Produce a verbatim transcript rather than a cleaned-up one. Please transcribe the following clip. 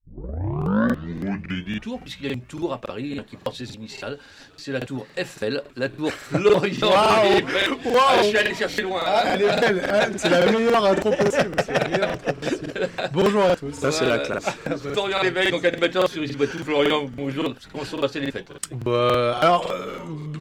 Des tours, puisqu'il y a une tour à Paris qui porte ses initiales. C'est la tour Eiffel, la tour Florian. Wow. Wow. Ah, je suis allé chercher loin. Ah, elle est belle, hein, c'est la meilleure intro possible. C'est la meilleure intro possible. Bonjour à tous. Ça, euh, c'est la classe. Florian Lévesque, donc animateur sur Ici Poitou. Florian, bonjour. Comment sont passées les fêtes? Bah, alors. Euh...